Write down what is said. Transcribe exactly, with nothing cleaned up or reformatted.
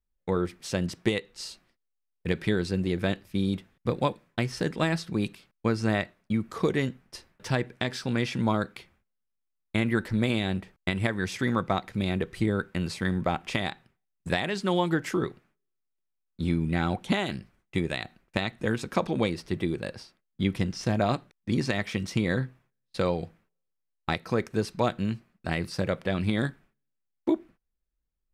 or sends bits. It appears in the event feed. But what I said last week was that you couldn't type exclamation mark and your command and have your StreamerBot command appear in the StreamerBot chat. That is no longer true. You now can do that. In fact, there's a couple ways to do this. You can set up these actions here. So I click this button that I've set up down here. Boop.